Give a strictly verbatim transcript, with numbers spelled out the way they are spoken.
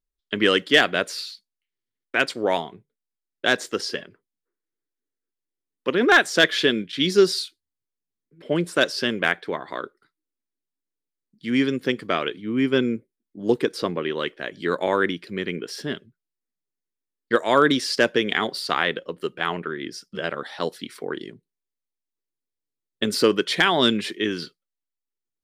and be like, yeah, that's that's wrong. That's the sin. But in that section, Jesus points that sin back to our heart. You even think about it. You even look at somebody like that. You're already committing the sin. You're already stepping outside of the boundaries that are healthy for you. And so the challenge is